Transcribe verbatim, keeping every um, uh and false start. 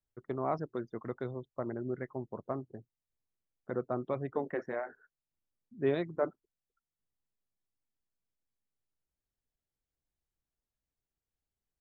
lo que uno hace, pues yo creo que eso también es muy reconfortante, pero tanto así con que sea, debe dar,